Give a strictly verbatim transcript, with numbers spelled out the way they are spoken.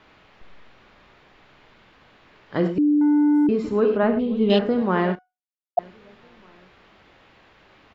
А сделай свой праздник девятое мая.